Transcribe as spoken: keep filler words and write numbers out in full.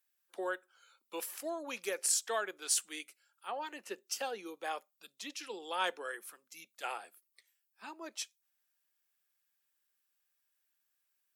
report. Before we get started this week, I wanted to tell you about the digital library from Deep Dive. How much